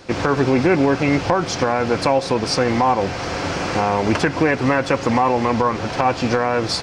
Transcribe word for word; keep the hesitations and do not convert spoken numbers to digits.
A perfectly good working parts drive that's also the same model. Uh, we typically have to match up the model number on Hitachi drives.